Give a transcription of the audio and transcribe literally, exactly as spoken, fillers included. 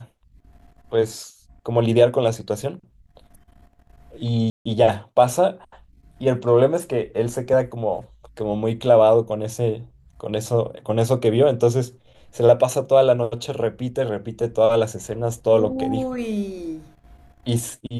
pues, como lidiar con la situación. Y, y ya, pasa. Y el problema es que él se queda como, como muy clavado con ese, con eso, con eso que vio. Entonces se la pasa toda la noche, repite, repite todas las escenas, todo lo que dijo. Uy, Y, s- y